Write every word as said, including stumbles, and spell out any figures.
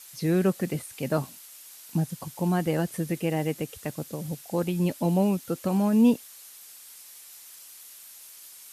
じゅうろくですけど、まずここまでは続けられてきたことを誇りに思うとともに、